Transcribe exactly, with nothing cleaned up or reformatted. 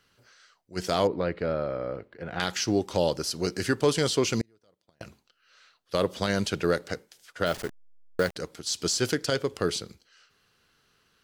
without like a an actual call. This if you're posting on social media without a plan, without a plan to direct pe- traffic, direct a specific type of person,